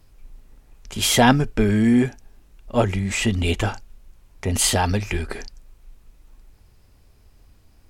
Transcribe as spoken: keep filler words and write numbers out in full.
De samme bøge og lyse nætter, den samme lykke.